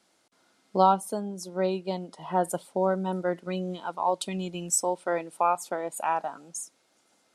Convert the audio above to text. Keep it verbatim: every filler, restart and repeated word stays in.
Lawson's reagent has a four-membered ring of alternating sulfur and phosphorus atoms.